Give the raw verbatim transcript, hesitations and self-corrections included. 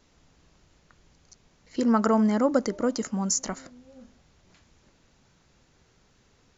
фильм огромные роботы против монстров